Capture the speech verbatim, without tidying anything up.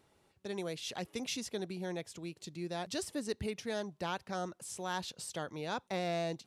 But anyway, I think she's going to be here next week to do that. Just visit patreon.com slash startmeup and